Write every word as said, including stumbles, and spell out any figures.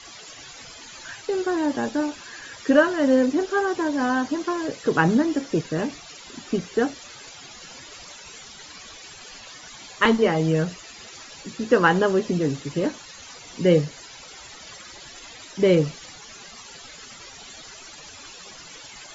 펜팔하다가 그러면은 펜팔하다가 펜팔 그 만난 적도 있어요? 직접? 아니 아니요. 직접 만나보신 적 있으세요? 네. 네.